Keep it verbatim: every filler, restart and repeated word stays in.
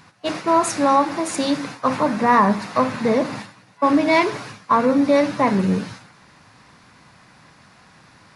It was long the seat of a branch of the prominent Arundel family.